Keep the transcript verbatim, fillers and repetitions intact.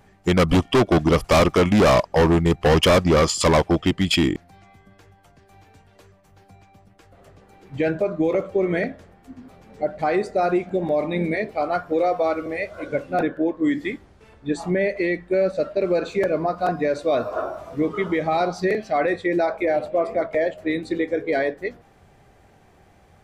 इन अभियुक्तों को गिरफ्तार कर लिया और उन्हें पहुंचा दिया सलाखों के पीछे। जनपद गोरखपुर में अट्ठाईस तारीख को मॉर्निंग में थाना खोराबार में एक घटना रिपोर्ट हुई थी, जिसमें एक सत्तर वर्षीय रमाकांत जायसवाल जो कि बिहार से साढ़े छः लाख के आसपास का कैश ट्रेन से लेकर के आए थे,